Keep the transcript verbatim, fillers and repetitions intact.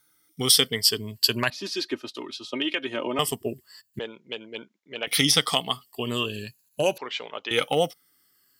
modsætning til den, til den marxistiske forståelse, som ikke er det her underforbrug, men, men, men, men at kriser kommer grundet øh, overproduktion, og det er over